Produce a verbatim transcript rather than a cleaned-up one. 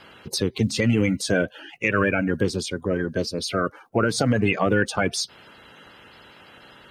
to continuing to iterate on your business or grow your business? Or what are some of the other types